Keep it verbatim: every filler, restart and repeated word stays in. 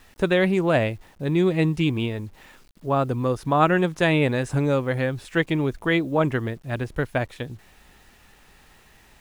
So there he lay, a new Endymion, while the most modern of Dianas hung over him, stricken with great wonderment at his perfection.